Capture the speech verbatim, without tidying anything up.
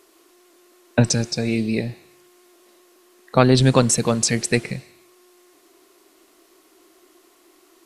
अच्छा अच्छा, ये भी है। कॉलेज में कौन से कॉन्सर्ट्स देखे?